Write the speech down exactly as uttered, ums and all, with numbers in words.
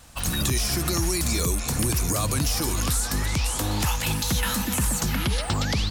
to Sugar Radio with Robin Schulz. Robin Schulz.